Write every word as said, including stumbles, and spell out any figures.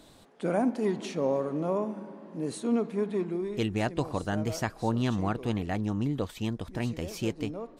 Durante il giorno, El beato Jordán de Sajonia, muerto en el año mil doscientos treinta y siete,